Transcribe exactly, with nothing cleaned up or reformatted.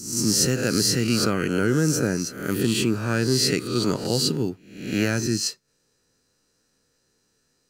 said that Mercedes are in no man's land, and finishing higher than sixth was not possible. He added,